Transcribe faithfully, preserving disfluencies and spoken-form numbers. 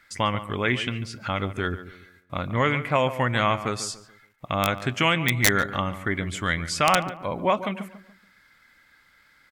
Islamic Relations out of their uh, Northern California office uh, to join me here on Freedom's Ring. Saad, uh, welcome to...